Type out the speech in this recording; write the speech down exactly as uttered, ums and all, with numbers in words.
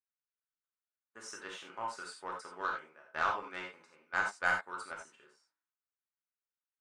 This edition also sports a warning that the album may contain mass backwards messages.